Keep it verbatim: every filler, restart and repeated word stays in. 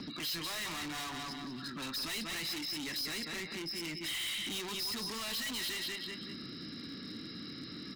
проживаем, она в своей профессии, я в своей профессии. И вот все было Женя, Женя, Женя.